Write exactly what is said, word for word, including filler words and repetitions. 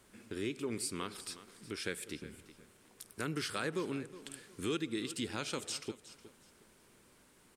Regelungsmacht beschäftigen. Dann beschreibe und würdige ich die Herrschaftsstruktur